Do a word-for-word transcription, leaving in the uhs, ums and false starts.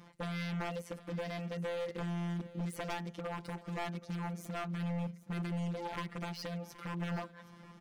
Ve maalesef bu dönemde de e, liselerdeki ve ortaokullardaki yoğun sınav dönemi nedeniyle arkadaşlarımız programa